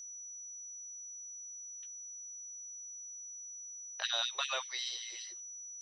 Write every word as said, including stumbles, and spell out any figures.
อา มาลาวี